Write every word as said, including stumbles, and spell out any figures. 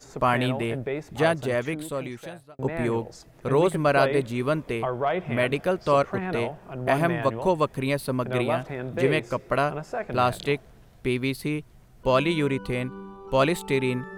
ਪਾਣੀ ਦੇ ਜਾਂ ਜੈਵਿਕ ਸੋਲਿਊਸ਼ਨਜ਼ ਦਾ ਉਪਯੋਗ ਰੋਜ਼ਮर्रा ਦੇ ਜੀਵਨ ਤੇ ਮੈਡੀਕਲ ਤੌਰ ਉੱਤੇ ਅਹਿਮ ਵੱਖੋ ਵੱਖਰੀਆਂ ਸਮੱਗਰੀਆਂ ਜਿਵੇਂ ਕੱਪੜਾ, ਪਲਾਸਟਿਕ, ਪੀ ਵੀ ਸੀ, ਪੋਲੀਯੂਰੀਥੇਨ, ਪੋਲੀਸਟੀਰੀਨ